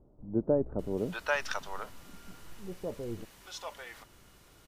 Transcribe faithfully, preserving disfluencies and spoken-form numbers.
De tijd gaat worden. De tijd gaat worden. Bestap even. Bestap even.